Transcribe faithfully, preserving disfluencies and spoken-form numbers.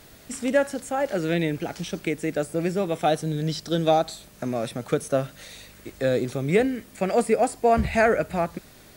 Ist wieder zur Zeit, also wenn ihr in den Plattenshop geht, seht das sowieso, aber falls ihr nicht drin wart, können wir euch mal kurz da äh, informieren. Von Ozzy Osbourne, Hair Apartment.